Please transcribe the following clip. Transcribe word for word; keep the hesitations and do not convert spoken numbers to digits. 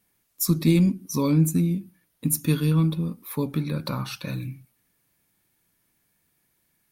Zudem sollen sie inspirierende Vorbilder darstellen.